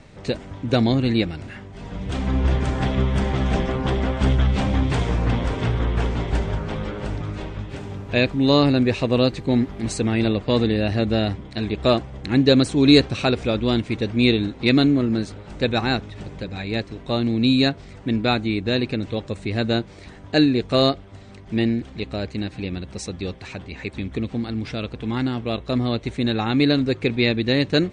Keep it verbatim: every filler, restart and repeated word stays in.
دمار اليمن. حياكم الله، أهلا بحضراتكم مستمعينا الأفاضل إلى هذا اللقاء. عند مسؤولية تحالف العدوان في تدمير اليمن والتبعات والتبعيات القانونية من بعد ذلك نتوقف في هذا اللقاء من لقاءاتنا في اليمن التصدي والتحدي، حيث يمكنكم المشاركة معنا عبر أرقام هواتفنا العاملة. نذكر بها بداية